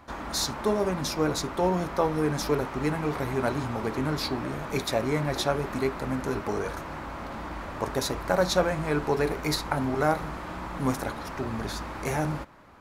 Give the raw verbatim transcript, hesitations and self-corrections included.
Si toda Venezuela, si todos los estados de Venezuela tuvieran el regionalismo que tiene el Zulia, echarían a Chávez directamente del poder. Porque aceptar a Chávez en el poder es anular nuestras costumbres, es